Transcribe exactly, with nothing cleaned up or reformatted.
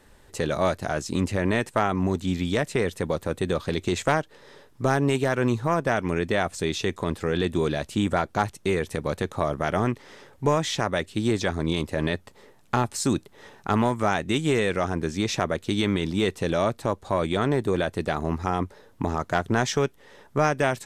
اطلاعات از اینترنت و مدیریت ارتباطات داخل کشور و نگرانی‌ها در مورد افزایش کنترل دولتی و قطع ارتباط کاربران با شبکه جهانی اینترنت افزود، اما وعده راه‌اندازی شبکه ملی اطلاعات تا پایان دولت دهم هم محقق نشد و در